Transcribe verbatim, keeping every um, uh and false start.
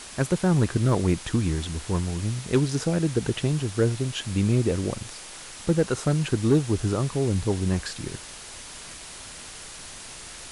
As the family could not wait two years before moving, it was decided that the change of residence should be made at once, but that the son should live with his uncle until the next year.